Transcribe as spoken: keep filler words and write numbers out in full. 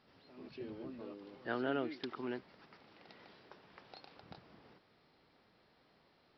Ja, no, no, still coming in.